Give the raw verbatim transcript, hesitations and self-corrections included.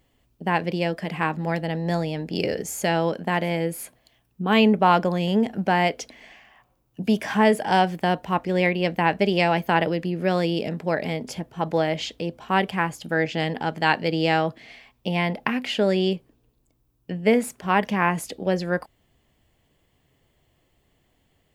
that video could have more than a million views. So that is mind-boggling, but because of the popularity of that video, I thought it would be really important to publish a podcast version of that video. And actually, this podcast was recorded